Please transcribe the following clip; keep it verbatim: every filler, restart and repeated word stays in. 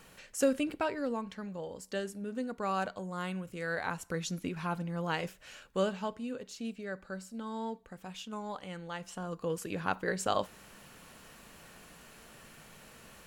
So think about your long-term goals. Does moving abroad align with your aspirations that you have in your life? Will it help you achieve your personal, professional, and lifestyle goals that you have for yourself?